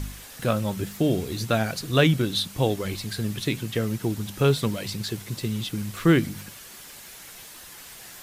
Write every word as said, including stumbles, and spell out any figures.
going on before is that Labour's poll ratings, and in particular Jeremy Corbyn's personal ratings, have continued to improve.